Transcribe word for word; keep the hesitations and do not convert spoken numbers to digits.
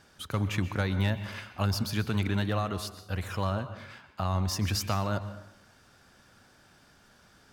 Ruska vůči Ukrajině, ale myslím si, že to někdy nedělá dost rychle a myslím, že stále